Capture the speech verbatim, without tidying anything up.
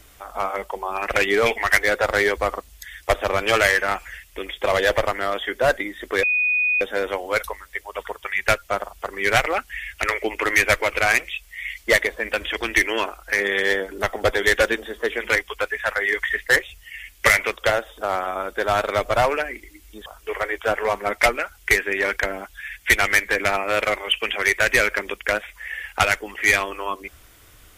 a, com a regidor, com a candidat a regidor per, per Cerdanyola, era doncs, treballar per la meva ciutat i si podia ser des del govern, com hem tingut oportunitat per, per millorar-la, en un compromís de quatre anys, i aquesta intenció continua. Eh, la compatibilitat, insisteixo, entre diputat i regidor existeix, però en tot cas eh, té la darrera paraula i, i d'organitzar-lo amb l'alcalde, que és ell el que finalment té la darrera responsabilitat i el que en tot cas ha de confiar o no en mi.